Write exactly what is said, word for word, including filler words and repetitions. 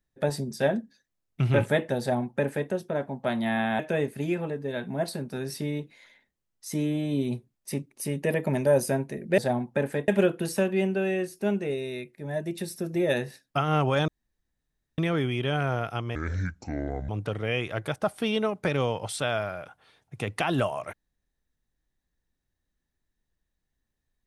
arepa sin sal, Ujú. perfectas, o sea, son perfectas para acompañar plato de frijoles del almuerzo, entonces sí, sí, sí, sí te recomiendo bastante. Ve, o sea, un perfecto, pero tú estás viendo es donde, ¿qué me has dicho estos días? Ah, bueno, vine a vivir a, a Me- México. Monterrey. Acá está fino, pero, o sea, que hay calor.